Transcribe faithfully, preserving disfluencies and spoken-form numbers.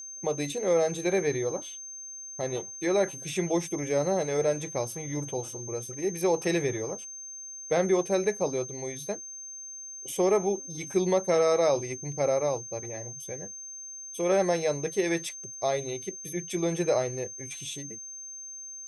yapmadığı için öğrencilere veriyorlar. Hani diyorlar ki kışın boş duracağına hani öğrenci kalsın, yurt olsun burası diye. Bize oteli veriyorlar. Ben bir otelde kalıyordum o yüzden. Sonra bu yıkılma kararı aldı. Yıkım kararı aldılar yani bu sene. Sonra hemen yanındaki eve çıktık aynı ekip. Biz üç yıl önce de aynı üç kişiydik.